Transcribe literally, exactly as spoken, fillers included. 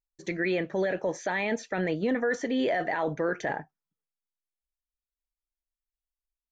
degree in political science from the University of Alberta.